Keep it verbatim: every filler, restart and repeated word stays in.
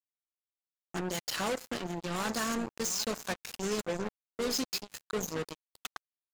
von der Taufe im Jordan bis zur Verklärung positiv gewürdigt.